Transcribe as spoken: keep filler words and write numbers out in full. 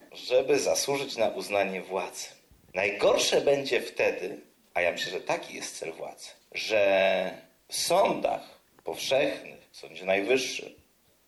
żeby zasłużyć na uznanie władzy. Najgorsze będzie wtedy, a ja myślę, że taki jest cel władzy, że w sądach powszechnych, w Sądzie Najwyższym,